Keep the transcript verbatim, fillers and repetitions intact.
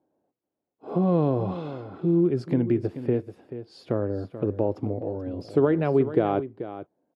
Oh, who is going to be the fifth starter for the Baltimore Orioles? So right now we've got